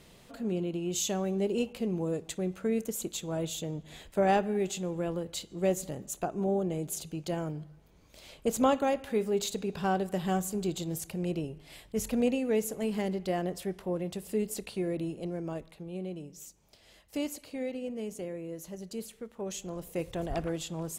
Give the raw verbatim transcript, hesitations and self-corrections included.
communities, showing that it can work to improve the situation for Aboriginal residents, but more needs to be done. It's my great privilege to be part of the House Indigenous Committee. This committee recently handed down its report into food security in remote communities. Food security in these areas has a disproportionate effect on Aboriginal